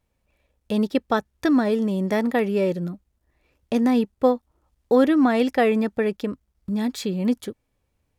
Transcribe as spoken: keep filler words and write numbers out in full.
എനിക്ക് പത്ത് മൈൽ നീന്താൻ കഴിയായിരുന്നു, എന്നാ ഇപ്പോ ഒരു മൈൽ കഴിഞ്ഞപ്പഴക്കും ഞാൻ ക്ഷീണിച്ചു.